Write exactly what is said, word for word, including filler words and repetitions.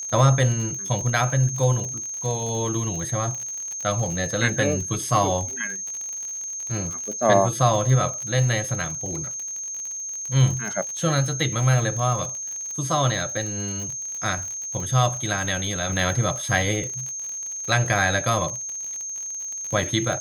แต่ว่าเป็นของคุณดาเป็นโกหนูโกลูหนูใช่ปะแต่ผมเนี่ยจะเล่นเป็นฟุตซอลอืมเป็นฟุตซอลที่แบบเล่นในสนามปูนอ่ะอืมช่วงนั้นจะติดมากๆเลยเพราะว่าแบบฟุตซอลเนี่ยเป็นอ่ะผมชอบกีฬาแนวนี้อยู่แล้วแนวที่แบบใช้ร่างกายแล้วก็แบบไหวพริบอ่ะ